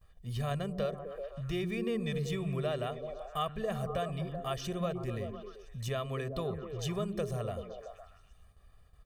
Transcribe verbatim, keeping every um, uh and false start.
ह्यानंतर देवीने निर्जीव मुलाला आपल्या हातांनी आशीर्वाद दिले, ज्यामुळे तो जिवंत झाला.